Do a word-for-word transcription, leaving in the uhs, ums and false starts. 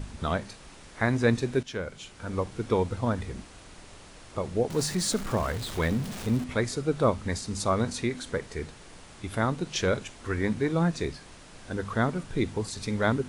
night, Hans entered the church and locked the door behind him. But what was his surprise when, in place of the darkness and silence he expected, he found the church brilliantly lighted, and a crowd of people sitting round a